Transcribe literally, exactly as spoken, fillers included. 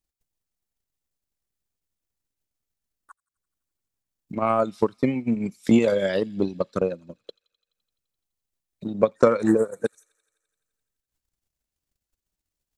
مع الفورتين فيه عيب بالبطارية أنا برضه. البطار ال